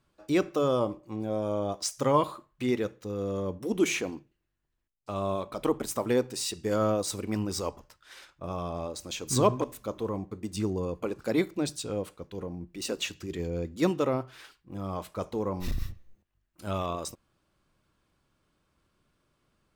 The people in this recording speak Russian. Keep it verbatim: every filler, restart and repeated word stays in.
это э, страх перед э, будущим, э, который представляет из себя современный Запад. Э, значит, mm-hmm. Запад, в котором победила политкорректность, в котором пятьдесят четыре гендера, э, в котором... Э,